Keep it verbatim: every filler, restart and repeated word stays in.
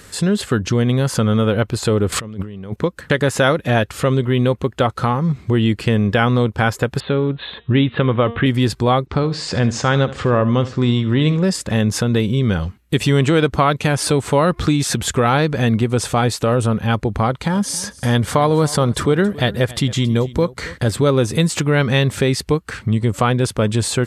Listeners, for joining us on another episode of From the Green Notebook. Check us out at from the green notebook dot com, where you can download past episodes, read some of our previous blog posts, and sign up for our monthly reading list and Sunday email. If you enjoy the podcast so far, please subscribe and give us five stars on Apple Podcasts, and follow us on Twitter at F T G Notebook, as well as Instagram and Facebook. You can find us by just searching